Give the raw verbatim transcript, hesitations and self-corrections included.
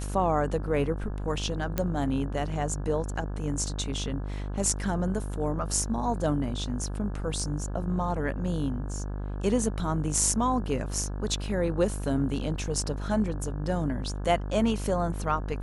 Far the greater proportion of the money that has built up the institution has come in the form of small donations from persons of moderate means. It is upon these small gifts, which carry with them the interest of hundreds of donors, that any philanthropic